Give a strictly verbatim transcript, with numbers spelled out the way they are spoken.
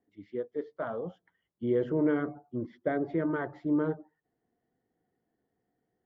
diecisiete estados y es una instancia máxima